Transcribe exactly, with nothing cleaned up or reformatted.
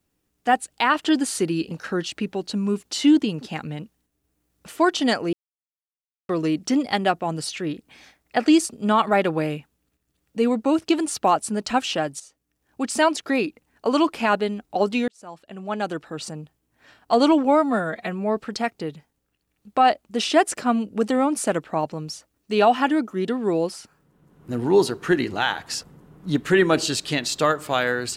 That's after the city encouraged people to move to the encampment. Fortunately, Kimberly didn't end up on the street, at least not right away. They were both given spots in the Tough Sheds, which sounds great. A little cabin, all to yourself and one other person. A little warmer and more protected. But the sheds come with their own set of problems. They all had to agree to rules. The rules are pretty lax. You pretty much just can't start fires.